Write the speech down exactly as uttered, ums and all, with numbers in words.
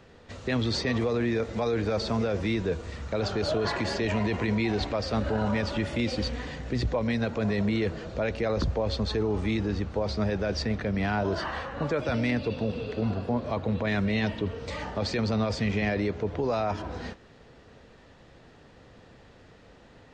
Temos o centro de valorização da vida, aquelas pessoas que estejam deprimidas, passando por momentos difíceis, principalmente na pandemia, para que elas possam ser ouvidas e possam, na realidade, ser encaminhadas com tratamento, com, com acompanhamento. Nós temos a nossa engenharia popular.